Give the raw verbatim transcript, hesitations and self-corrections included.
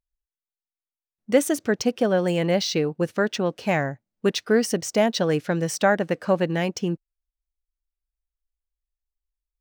This is particularly an issue with virtual care, which grew substantially from the start of the COVID nineteen